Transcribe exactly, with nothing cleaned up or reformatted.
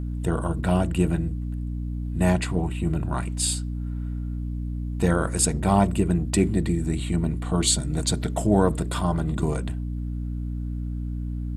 There are God-given natural human rights. There is a God-given dignity to the human person that's at the core of the common good.